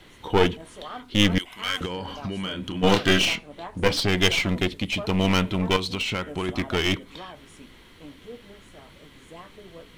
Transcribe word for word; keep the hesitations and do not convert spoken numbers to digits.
hogy hívjuk meg a Momentumot, és beszélgessünk egy kicsit a Momentum gazdaságpolitikai